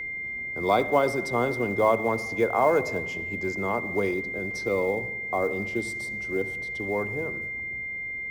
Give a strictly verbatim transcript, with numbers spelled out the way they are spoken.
And likewise, at times when God wants to get our attention, he does not wait until our interests drift toward him.